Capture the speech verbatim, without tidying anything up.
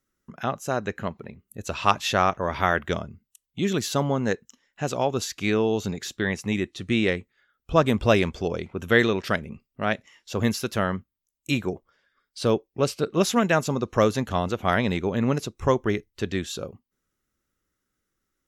from outside the company. It's a hot shot or a hired gun, usually someone that has all the skills and experience needed to be a plug-and-play employee with very little training, right? So hence the term Eagle. So let's let's run down some of the pros and cons of hiring an Eagle and when it's appropriate to do so.